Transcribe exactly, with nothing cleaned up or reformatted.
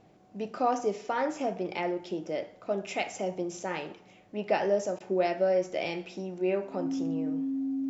Because if funds have been allocated, contracts have been signed, regardless of whoever is the M P will continue